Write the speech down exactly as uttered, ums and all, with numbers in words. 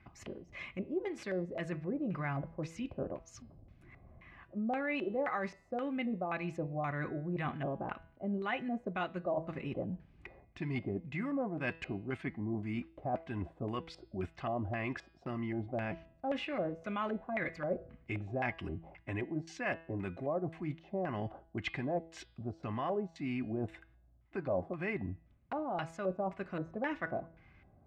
lobsters, and even serves as a breeding ground for sea turtles. Murray, there are so many bodies of water we don't know about. Enlighten us about the Gulf of Aden. Tamika, do you remember that terrific movie, Captain Phillips, with Tom Hanks some years back? Oh, sure. Somali pirates, right? Exactly. And it was set in the Guardafui Channel, which connects the Somali Sea with the Gulf of Aden. Ah, so it's off the coast of Africa.